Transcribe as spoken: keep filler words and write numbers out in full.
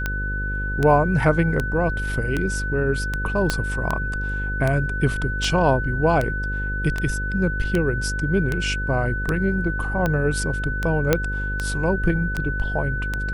One having a broad face wears a closer front, and if the jaw be wide, it is in appearance diminished by bringing the corners of the bonnet sloping to the point of the